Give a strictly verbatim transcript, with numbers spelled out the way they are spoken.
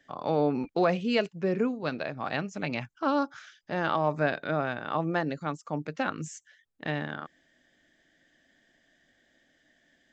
Och, och är helt beroende, ja, än så länge, ha, av, av människans kompetens.